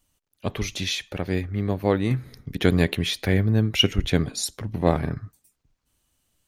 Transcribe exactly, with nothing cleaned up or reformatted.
"Otóż dziś prawie mimowoli, wiedziony jakimś tajemnem przeczuciem, spróbowałem."